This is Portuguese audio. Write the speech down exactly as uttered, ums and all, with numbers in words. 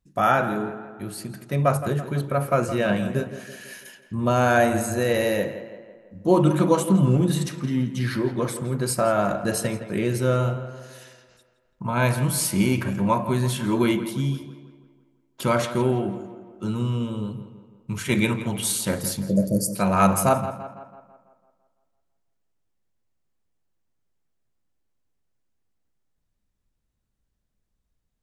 Paro, eu, eu sinto que tem bastante coisa para fazer ainda, mas é. Pô, duro que eu gosto muito desse tipo de, de jogo, gosto muito dessa, dessa empresa, mas não sei, cara, tem uma coisa nesse jogo aí que, que eu acho que eu, eu não, não cheguei no ponto certo, assim, pra dar aquela estralada, sabe?